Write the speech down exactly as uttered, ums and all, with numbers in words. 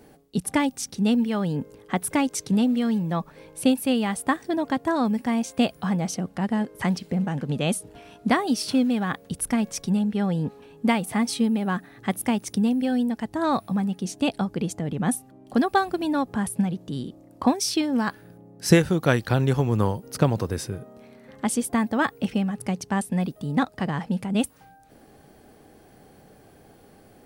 五日市記念病院、廿日市記念病院の先生やスタッフの方をお迎えしてお話を伺うさんじゅっぷん番組です。だいいっ週目は五日市記念病院、だいさん週目は廿日市記念病院の方をお招きしてお送りしております。この番組のパーソナリティ、今週は清風会管理本部の塚本です。アシスタントは エフエム 廿日市パーソナリティの香川文香です。